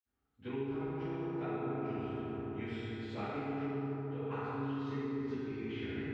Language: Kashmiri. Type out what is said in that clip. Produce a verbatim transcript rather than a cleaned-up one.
درٛوٚتھم چھُ کرمُک جُز یُس سادٕ چھُ تہٕ اتھ منٛز چھِ صرف زٕ تیٖر شٲمِل۔